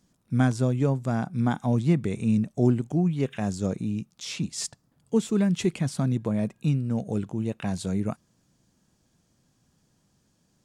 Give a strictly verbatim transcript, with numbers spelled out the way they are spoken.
مزایا و معایب این الگوی غذایی چیست؟ اصولاً چه کسانی باید این نوع الگوی غذایی را